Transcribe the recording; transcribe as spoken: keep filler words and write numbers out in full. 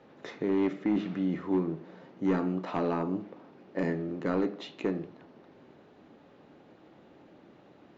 Crayfish Beehoon, Yam Talam, and Garlic Chicken.